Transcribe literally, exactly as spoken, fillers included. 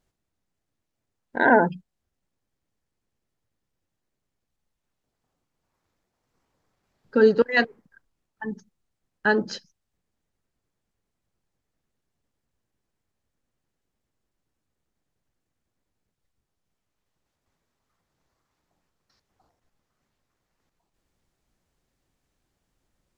Ah, con i tuoi an- an- anci-